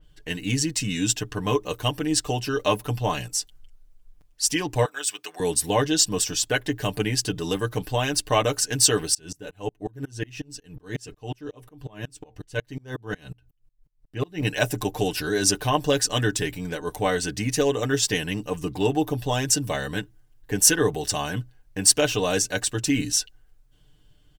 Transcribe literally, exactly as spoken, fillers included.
and easy to use to promote a company's culture of compliance. Stihl partners with the world's largest, most respected companies to deliver compliance products and services that help organizations embrace a culture of compliance while protecting their brand. Building an ethical culture is a complex undertaking that requires a detailed understanding of the global compliance environment, considerable time, and specialized expertise.